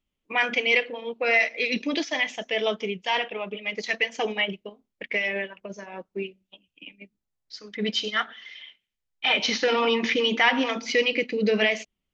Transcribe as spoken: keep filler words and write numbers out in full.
mantenere comunque, il punto sta nel saperla utilizzare probabilmente, cioè pensa a un medico, perché è la cosa a cui mi, mi sono più vicina, eh, ci sono un'infinità di nozioni che tu dovresti